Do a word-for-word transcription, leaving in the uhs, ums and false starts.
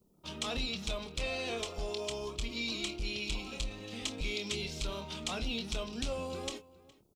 I need some L O V E. Give me some, I need some love.